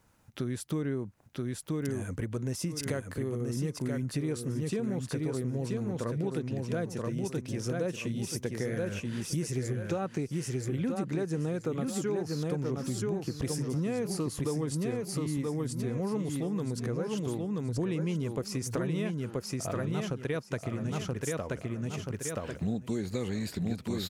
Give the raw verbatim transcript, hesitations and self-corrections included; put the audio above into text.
ту историю, ту историю преподносить как преподносить некую как интересную некую тему, с которой можно тему, работать, летать, работать, есть задачи, есть такая задача, есть, есть результаты. Есть результаты. И люди, глядя на это, на все, в том же Фейсбуке, присоединяются с удовольствием. С удовольствием. Можем условно мы сказать, что более-менее по всей стране, по всей стране наш отряд так или иначе представлен. Ну, то есть даже если будет